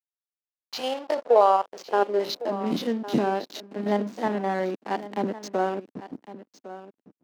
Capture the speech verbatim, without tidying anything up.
Jean Dubois established a mission church and then seminary at Emmitsburg.